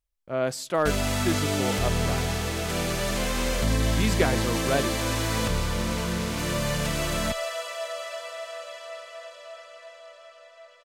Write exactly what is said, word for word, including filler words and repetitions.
uh, start physical uprising. These guys are ready.